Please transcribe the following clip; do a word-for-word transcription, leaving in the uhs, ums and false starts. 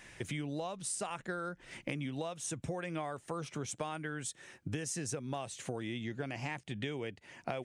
If you love soccer and you love supporting our first responders, this is a must for you. You're going to have to do it. Uh,